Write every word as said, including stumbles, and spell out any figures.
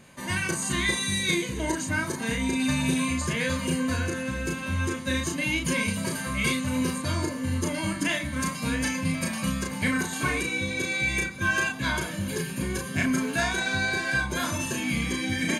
Seymour's round face, tell me love that's needing. Ain't no phone gonna take my place. And my sweet my darling, and my love belongs to you.